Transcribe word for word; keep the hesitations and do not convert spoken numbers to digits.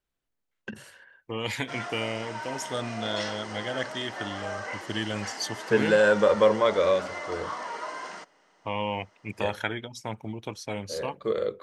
انت انت اصلا مجالك ايه في ال في الفريلانس سوفت في وير؟ البرمجة، اه سوفت وير. اه انت خريج اصلا كمبيوتر ساينس صح؟